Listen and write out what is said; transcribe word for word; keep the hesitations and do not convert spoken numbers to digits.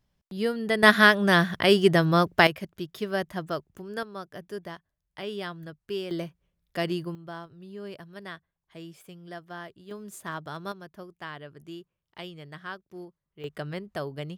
ꯌꯨꯝꯗ ꯅꯍꯥꯛꯅ ꯑꯩꯒꯤꯗꯃꯛ ꯄꯥꯏꯈꯠꯄꯤꯈꯤꯕ ꯊꯕꯛ ꯄꯨꯝꯅꯃꯛ ꯑꯗꯨꯗ ꯑꯩ ꯌꯥꯝꯅ ꯄꯦꯜꯂꯦ꯫ ꯀꯔꯤꯒꯨꯝꯕ ꯃꯤꯑꯣꯏ ꯑꯃꯅ ꯍꯩꯁꯤꯡꯂꯕ ꯌꯨꯝꯁꯥꯕ ꯑꯃ ꯃꯊꯧ ꯇꯥꯔꯕꯗꯤ ꯑꯩꯅ ꯅꯍꯥꯛꯄꯨ ꯔꯦꯀꯃꯦꯟ ꯇꯧꯒꯅꯤ꯫